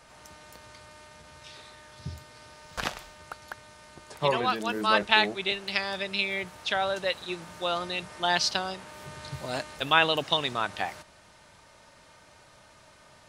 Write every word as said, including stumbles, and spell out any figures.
Totally you know what one mod pack pool. we didn't have in here, Charlie, that you wanted last time? What? The My Little Pony mod pack.